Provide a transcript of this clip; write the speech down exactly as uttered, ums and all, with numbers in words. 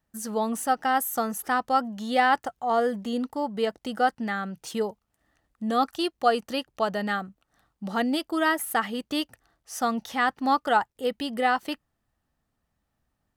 राजवंशका संस्थापक गियाथ अल दिनको व्यक्तिगत नाम थियो, न कि पैतृक पदनाम, भन्ने कुरा साहित्यिक, सङ्ख्यात्मक र एपिग्राफिक